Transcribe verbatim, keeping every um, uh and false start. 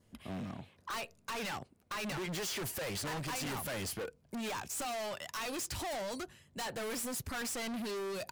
Oh, no. I, I know. I know. Just your face. No one can I see know. your face, but... Yeah, so I was told that there was this person who